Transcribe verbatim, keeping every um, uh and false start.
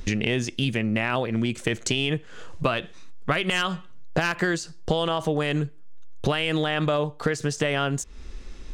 is even now in week fifteen. But right now, Packers pulling off a win, playing Lambeau Christmas Day on